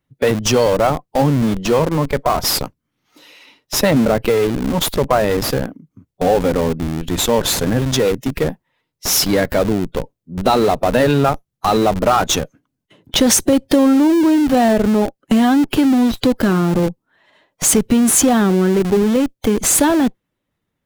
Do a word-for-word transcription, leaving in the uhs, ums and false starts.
peggiora ogni giorno che passa. Sembra che il nostro paese, povero di risorse energetiche, sia caduto dalla padella alla brace. Ci aspetta un lungo inverno e anche molto caro. Se pensiamo alle bollette salate